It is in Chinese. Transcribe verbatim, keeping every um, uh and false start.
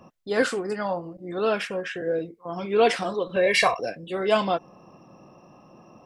也属于那种娱乐设施，然后娱乐场所特别少的，你就是要么